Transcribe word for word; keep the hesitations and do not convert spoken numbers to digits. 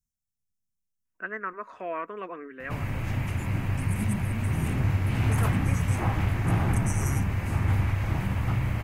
แล้วแน่นอนว่าคอเราต้องระวังอยู่แล้ว